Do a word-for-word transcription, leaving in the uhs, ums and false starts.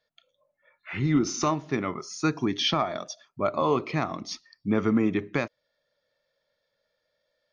He was something of a sickly child, by all accounts, never made a pet